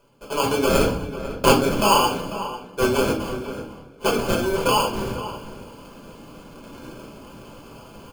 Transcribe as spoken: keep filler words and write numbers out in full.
And on the, on the song, there's a, there's a song.